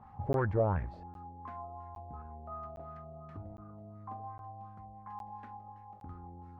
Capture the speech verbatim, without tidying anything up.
four drives.